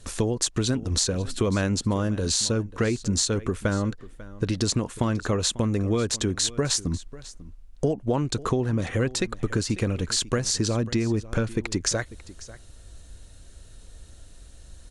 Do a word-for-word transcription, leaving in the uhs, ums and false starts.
Thoughts present themselves to a man's mind as so great and so profound that he does not find corresponding words to express them. Ought one to call him a heretic because he cannot express his idea with perfect exactness?